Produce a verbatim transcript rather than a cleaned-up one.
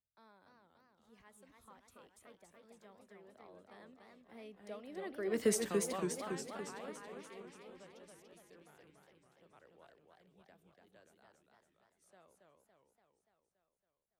Um, he has some hot takes. I definitely don't agree with all of them. I don't even agree with his tone. No matter what, and he definitely does that. So.